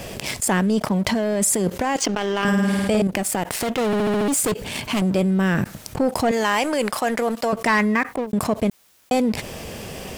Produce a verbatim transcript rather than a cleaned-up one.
สามีของเธอสืบราชบัลลังก์เป็นกษัตริย์เฟโดรที่สิบแห่งเดนมาร์กผู้คนหลายหมื่นคนรวมตัวกันณกรุงโคเปนเฮเกน